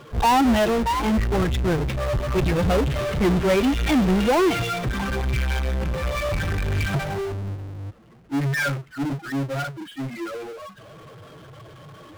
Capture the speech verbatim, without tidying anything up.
All Metals and Forge Group, with your hosts, Tim Brady and Lou Ryan. We have Drew Greenblatt, the C E O of